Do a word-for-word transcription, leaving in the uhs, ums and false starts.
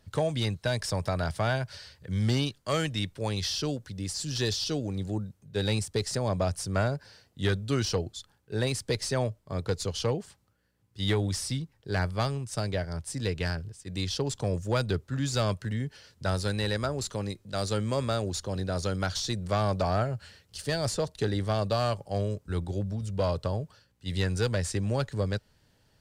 combien de temps qu'ils sont en affaires, mais un des points chauds puis des sujets chauds au niveau de l'inspection en bâtiment, il y a deux choses. L'inspection en cas de surchauffe, puis il y a aussi la vente sans garantie légale. C'est des choses qu'on voit de plus en plus dans un élément où ce qu'on est, dans un moment où ce qu'on est dans un marché de vendeurs qui fait en sorte que les vendeurs ont le gros bout du bâton, puis ils viennent dire, ben c'est moi qui va mettre